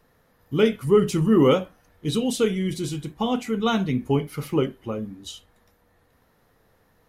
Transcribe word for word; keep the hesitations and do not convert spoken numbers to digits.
Lake Rotorua is also used as a departure and landing point for floatplanes.